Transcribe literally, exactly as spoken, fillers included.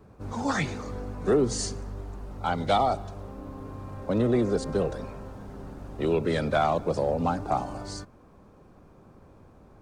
Who are you? Bruce, I'm God. When you leave this building, you will be endowed with all my powers.